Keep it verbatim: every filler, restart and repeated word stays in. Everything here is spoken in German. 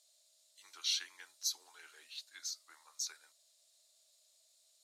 in der Schengen-Zone recht es, wenn man seinen